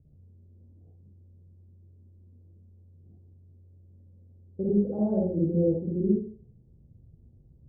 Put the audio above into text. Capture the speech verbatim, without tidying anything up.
It is I who dare to lose.